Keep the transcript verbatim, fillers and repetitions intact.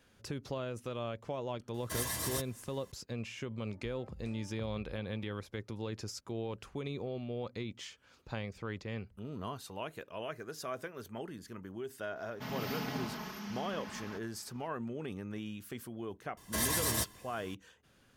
Two players that I quite like the look of, Glenn Phillips and Shubman Gill in New Zealand and India respectively, to score twenty or more each, paying three ten. Mm, nice, I like it. I like it. This I think this multi is going to be worth uh, uh, quite a bit, because my option is tomorrow morning in the FIFA World Cup, the Netherlands play